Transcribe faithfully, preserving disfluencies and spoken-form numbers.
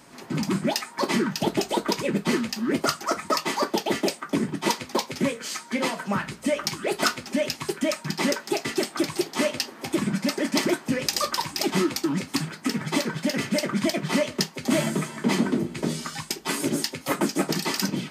Bitch, get off my dick. Dick, dick, dick, dick, dick, dick, dick, dick, dick, dick, dick, dick, dick.